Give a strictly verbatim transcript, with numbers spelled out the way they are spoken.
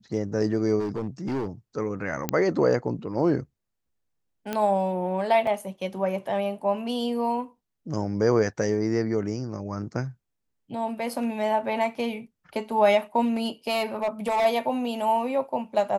¿Quién te ha dicho que yo voy contigo? Te lo regalo para que tú vayas con tu novio. No, la gracia es que tú vayas también conmigo. No, hombre, voy a estar yo ahí de violín, no aguanta. No, un beso, a mí me da pena que, que tú vayas con mi, que yo vaya con mi novio con plata